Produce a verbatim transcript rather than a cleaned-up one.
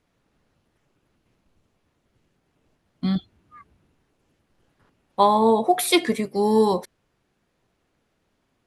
음. 어 혹시 그리고